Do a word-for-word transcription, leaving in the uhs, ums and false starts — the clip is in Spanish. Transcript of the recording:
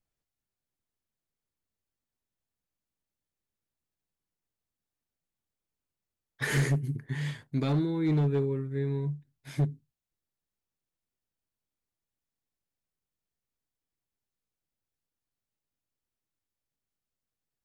Vamos y nos devolvemos.